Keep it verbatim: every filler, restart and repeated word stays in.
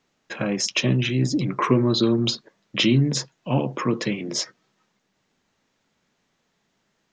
signifies changes in chromosomes, genes, or proteins.